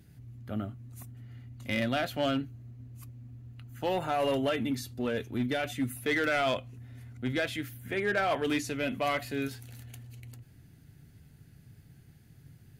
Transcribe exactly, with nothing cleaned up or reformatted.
Don't know. And last one, full hollow lightning split. We've got you figured out. We've got you figured out, release event boxes.